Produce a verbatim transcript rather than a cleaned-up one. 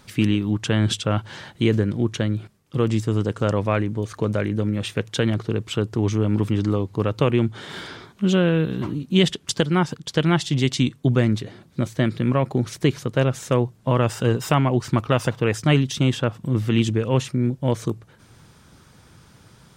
W chwili uczęszcza jeden uczeń. Rodzice zadeklarowali, bo składali do mnie oświadczenia, które przedłożyłem również do kuratorium, że jeszcze czternaście, czternaście dzieci ubędzie w następnym roku z tych, co teraz są, oraz sama ósma klasa, która jest najliczniejsza w liczbie ośmiu osób.